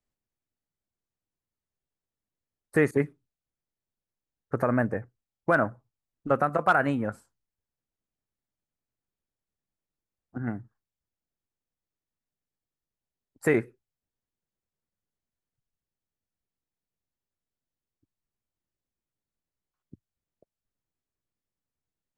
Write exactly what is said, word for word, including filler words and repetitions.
Sí, sí, totalmente. Bueno, no tanto para niños. Ujú. Sí,